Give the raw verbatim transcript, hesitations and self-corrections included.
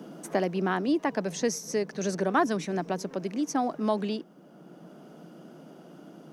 z telebimami, tak aby wszyscy, którzy zgromadzą się na placu pod Iglicą, mogli